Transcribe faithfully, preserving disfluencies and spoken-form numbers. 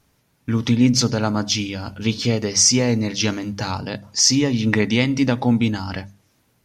L'utilizzo della magia richiede sia energia mentale sia gli ingredienti da combinare.